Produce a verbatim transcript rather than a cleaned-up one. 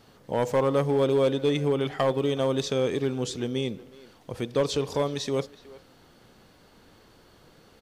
وغفر له ولوالديه وللحاضرين ولسائر المسلمين. وفي الدرس الخامس